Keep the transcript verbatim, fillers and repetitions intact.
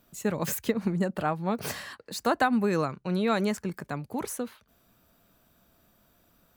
Серовске, у меня травма. Что там было? У нее несколько там курсов.